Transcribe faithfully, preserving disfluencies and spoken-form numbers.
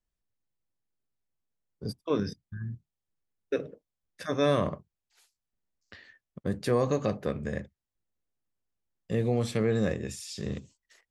そうですね。たただ、めっちゃ若かったんで、英語も喋れないですし、